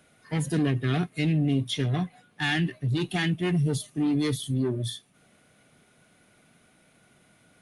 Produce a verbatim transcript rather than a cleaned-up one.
of the letter in Nature and recanted his previous views.